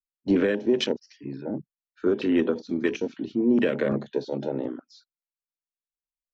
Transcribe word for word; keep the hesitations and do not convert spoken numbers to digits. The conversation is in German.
Die Weltwirtschaftskrise führte jedoch zum wirtschaftlichen Niedergang des Unternehmens.